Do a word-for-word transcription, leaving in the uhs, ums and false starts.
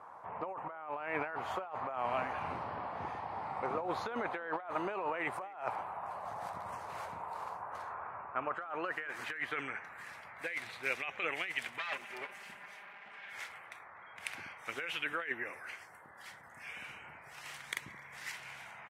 northbound lane, there's the southbound lane. There's an old cemetery right in the middle of eighty-five. I'm going to try to look at it and show you some of the dates and stuff, and I'll put a link at the bottom to it. But this is the graveyard.